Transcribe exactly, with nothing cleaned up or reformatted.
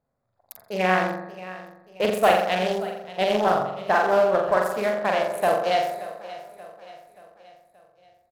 And it's like any any loan. That loan reports to your credit. So if